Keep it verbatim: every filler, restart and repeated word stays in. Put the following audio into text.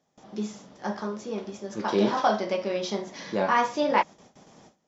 bus~ accountancy and business club to help out with the decorations but I say like